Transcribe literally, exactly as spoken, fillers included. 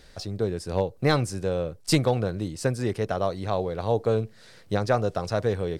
新队的时候那样子的进攻能力，甚至也可以打到一号位，然后跟洋将的挡拆配合也